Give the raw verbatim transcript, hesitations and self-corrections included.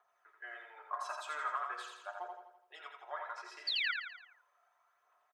Une ossature en dessous de la peau et nous pouvons énoncer ces lignes.